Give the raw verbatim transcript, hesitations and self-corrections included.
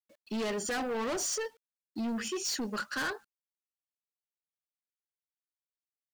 yerza ɣur-s, yewwet-it s ubeqqa.